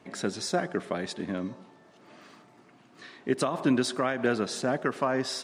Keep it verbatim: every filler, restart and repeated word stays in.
as a sacrifice to him. It's often described as a sacrifice